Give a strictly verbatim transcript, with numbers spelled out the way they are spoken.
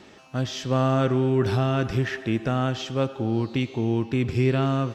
अश्वारूढाधिष्ठिताश्वकोटिकोटिभिराव्